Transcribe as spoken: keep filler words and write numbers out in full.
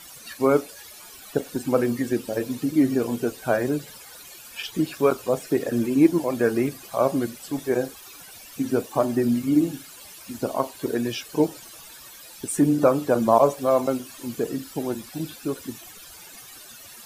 Stichwort, ich habe das mal in diese beiden Dinge hier unterteilt. Stichwort, was wir erleben und erlebt haben im Zuge dieser Pandemie, dieser aktuelle Spruch. Es sind dank der Maßnahmen und der Impfungen gut durch die